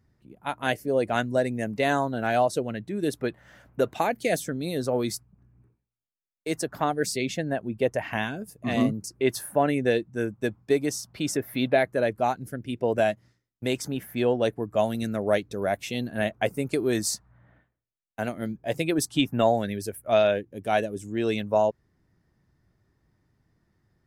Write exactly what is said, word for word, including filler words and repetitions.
I, I feel like I'm letting them down, and I also want to do this. But the podcast for me is always, it's a conversation that we get to have. Mm-hmm. And it's funny that the, the biggest piece of feedback that I've gotten from people that makes me feel like we're going in the right direction. And I, I think it was, I don't remember, I think it was Keith Nolan. He was a, uh, a guy that was really involved.